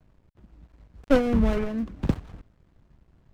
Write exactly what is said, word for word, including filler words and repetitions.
En moyenne.